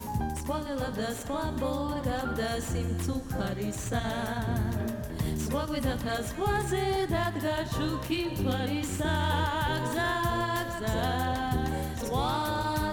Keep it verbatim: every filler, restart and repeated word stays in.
სკვალელა და სკლა ბოლგავდა სიმწუხარისა სკლა გვეძახდა სკლაზე დადგა შუქი მთვარისა გზა გზა